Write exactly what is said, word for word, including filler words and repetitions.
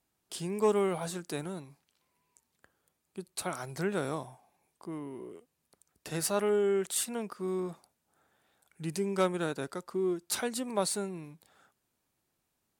긴 거를 하실 때는 잘 안 들려요. 그 대사를 치는 그 리듬감이라 해야 될까? 그 찰진 맛은